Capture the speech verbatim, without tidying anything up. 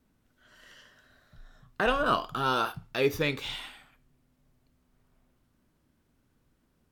I don't know. Uh, I think